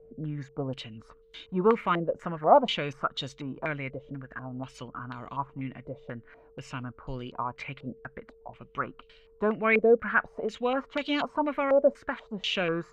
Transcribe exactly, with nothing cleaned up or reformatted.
news bulletins. You will find that some of our other shows, such as the early edition with Alan Russell and our afternoon edition with Simon Pauli, are taking a bit of a break. Don't worry though, perhaps it's worth checking out some of our other specialist shows